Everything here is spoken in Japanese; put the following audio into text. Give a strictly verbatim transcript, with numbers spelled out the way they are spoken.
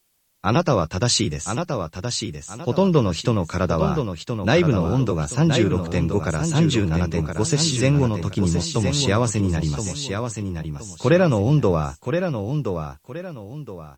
あなたは正しいです。あなたは正しいです。ほとんどの人の体は、内部の温度が さんじゅうろくてんご から さんじゅうななてんご 摂氏前後の時に最も幸せになります。これらの温度は、これらの温度は、これらの温度は、